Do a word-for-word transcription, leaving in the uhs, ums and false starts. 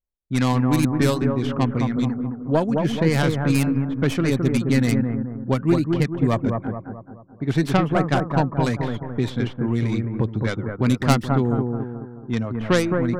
you know, and really building this company? I mean, what would you say has been, especially at the beginning, what really kept you up at night? Because it sounds like a complex business to really put together when it comes to, you know, trade, when it